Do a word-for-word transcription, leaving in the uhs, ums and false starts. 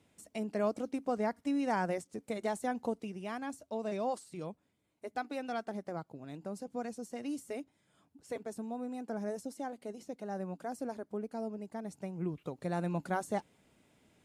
entre otro tipo de actividades que ya sean cotidianas o de ocio, están pidiendo la tarjeta de vacuna. Entonces, por eso se dice, se empezó un movimiento en las redes sociales que dice que la democracia en la República Dominicana está en luto, que la democracia